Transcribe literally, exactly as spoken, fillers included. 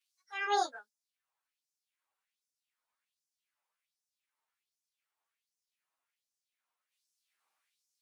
conmigo.